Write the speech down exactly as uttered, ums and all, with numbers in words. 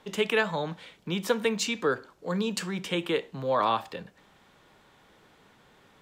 to take it at home, need something cheaper, or need to retake it more often.